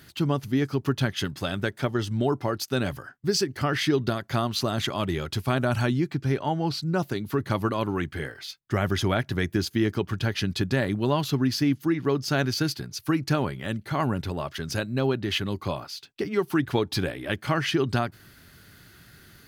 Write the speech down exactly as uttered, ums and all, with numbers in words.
two-month vehicle protection plan that covers more parts than ever. Visit carshield.com slash audio to find out how you could pay almost nothing for covered auto repairs. Drivers who activate this vehicle protection today will also receive free roadside assistance, free towing, and car rental options at no additional cost. Get your free quote today at carshield dot com.